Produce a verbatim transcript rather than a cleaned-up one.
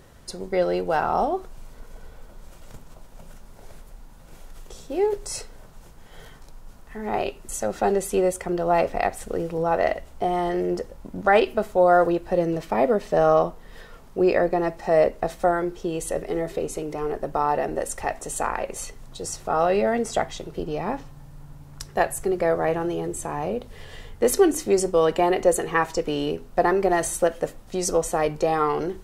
really well. Cute. All right, so fun to see this come to life. I absolutely love it. And right before we put in the fiber fill, we are going to put a firm piece of interfacing down at the bottom that's cut to size. Just follow your instruction P D F. That's going to go right on the inside. This one's fusible. Again, it doesn't have to be, but I'm going to slip the fusible side down